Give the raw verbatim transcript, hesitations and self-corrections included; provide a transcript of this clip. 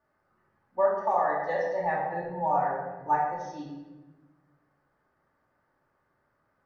Worked hard just to have food and water, like the sheep.